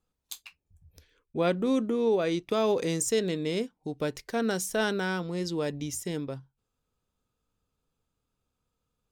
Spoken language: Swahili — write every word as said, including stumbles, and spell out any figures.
Wadudu waitwao ensenene hupatikana sana mwezi wa Disemba.